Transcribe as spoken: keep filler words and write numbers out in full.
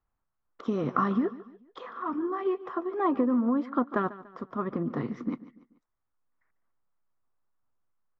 ケ、あ、ユッケはあんまり食べないけども、美味しかったらちょっと食べてみたいですね。